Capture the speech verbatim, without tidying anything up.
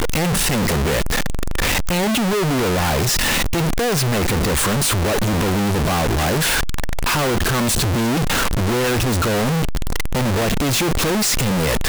and think a bit. And you will realize it does make a difference what you believe about life, how it comes to be, where it is going, and what is your place in it.